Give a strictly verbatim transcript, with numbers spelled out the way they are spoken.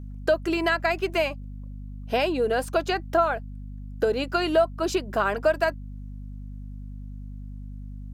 तकली ना काय कितें? हें युनेस्कोचें थळ, तरीकय लोक कशी घाण करतात.